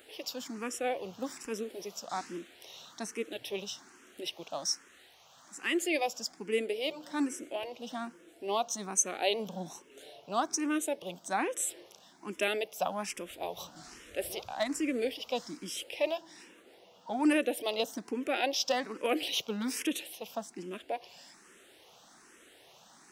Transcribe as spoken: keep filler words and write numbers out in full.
hier zwischen Wasser und Luft versuchen sie zu atmen. Das geht natürlich nicht gut aus. Das Einzige, was das Problem beheben kann, ist ein ordentlicher Nordseewassereinbruch. Nordseewasser bringt Salz und damit Sauerstoff auch. Das ist die einzige Möglichkeit, die ich kenne, ohne dass man jetzt eine Pumpe anstellt und ordentlich belüftet. Das ist ja fast nicht machbar.